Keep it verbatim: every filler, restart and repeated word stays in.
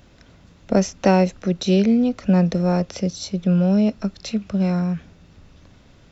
поставь будильник на двадцать седьмое октября